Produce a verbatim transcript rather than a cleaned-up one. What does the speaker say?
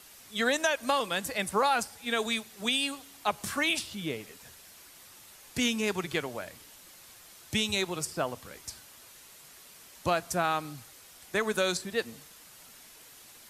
you're in that moment, and for us, you know, we, we appreciated being able to get away, being able to celebrate. But um, there were those who didn't.